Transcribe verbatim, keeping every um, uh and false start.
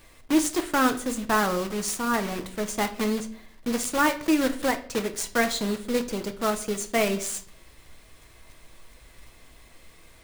Mister Francis Barold was silent for a second, and a slightly reflective expression flitted across his face.